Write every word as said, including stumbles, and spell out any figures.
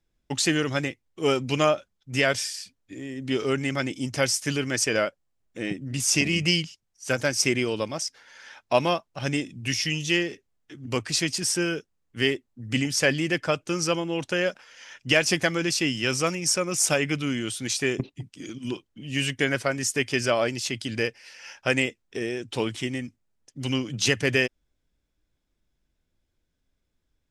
Çok seviyorum hani e, buna diğer e, bir örneğim hani Interstellar mesela e, bir Hı hı. seri değil. Zaten seri olamaz. Ama hani düşünce, bakış açısı ve bilimselliği de kattığın zaman ortaya gerçekten böyle şey yazan insana saygı duyuyorsun. İşte e, Lo- Yüzüklerin Efendisi de keza aynı şekilde hani e, Tolkien'in bunu cephede